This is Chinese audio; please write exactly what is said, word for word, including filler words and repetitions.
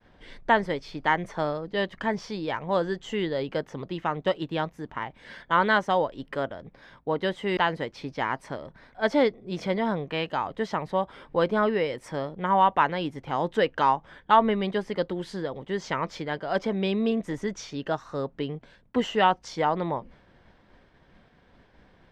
淡水骑单车，就去看夕阳，或者是去了一个什么地方，就一定要自拍。然后那时候我一个人，我就去淡水骑脚踏车，而且以前就很 gay 搞，就想说我一定要越野车，然后我要把那椅子调到最高，然后明明就是一个都市人，我就是想要骑那个，而且明明只是骑一个河滨，不需要骑到那么。